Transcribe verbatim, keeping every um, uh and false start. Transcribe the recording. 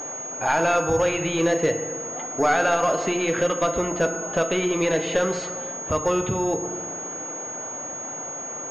على بريدينته وعلى رأسه خرقة تقيه من الشمس، فقلت